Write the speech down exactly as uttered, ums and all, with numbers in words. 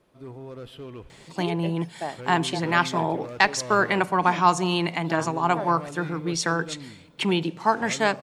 Planning. Um, she's a national expert in affordable housing and does a lot of work through her research, community partnership,